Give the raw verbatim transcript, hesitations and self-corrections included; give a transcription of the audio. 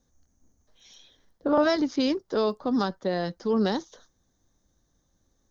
Det var veldig fint å komme til Tornes.